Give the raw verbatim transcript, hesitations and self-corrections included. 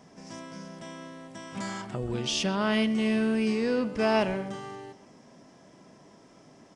I wish I knew you better.